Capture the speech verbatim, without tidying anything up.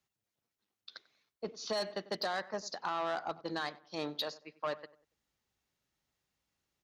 It's said that the darkest hour of the night came just before the